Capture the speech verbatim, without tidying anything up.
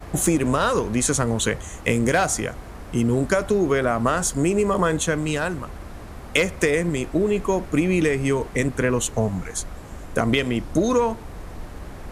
firmado, dice San José, en gracia, y nunca tuve la más mínima mancha en mi alma. Este es mi único privilegio entre los hombres. También mi puro